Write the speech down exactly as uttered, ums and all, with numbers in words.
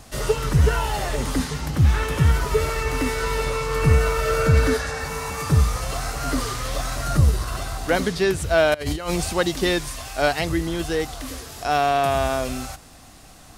Rampages, uh, young, sweaty kids, uh, angry music, um,